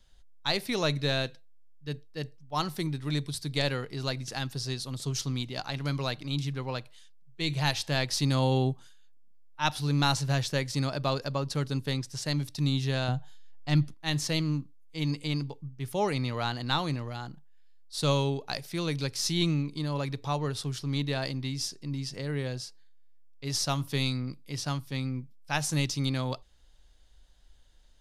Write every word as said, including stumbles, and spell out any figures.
I feel like that that that one thing that really puts together is like this emphasis on social media. I remember like in Egypt there were like big hashtags, you know, absolutely massive hashtags, you know, about about certain things. The same with Tunisia, and and same in in before in Iran and now in Iran. So I feel like like seeing, you know, like the power of social media in these in these areas is something is something fascinating, you know.